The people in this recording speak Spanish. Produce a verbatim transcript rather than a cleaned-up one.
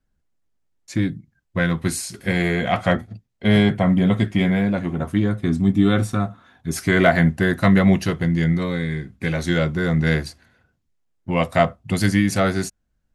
Sí, bueno, pues eh, acá eh, también lo que tiene la geografía, que es muy diversa, es que la gente cambia mucho dependiendo de, de la ciudad de donde es. O acá, no sé si sabes